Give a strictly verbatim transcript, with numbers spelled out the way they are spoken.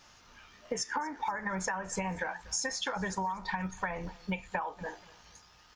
His current partner is Alexandra, sister of his longtime friend Nick Feldman.